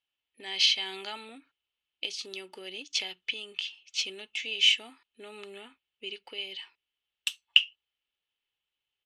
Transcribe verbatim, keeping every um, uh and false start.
nashangamu ekinyogori kya pinki kiine otwisho n'omunwa birikwera.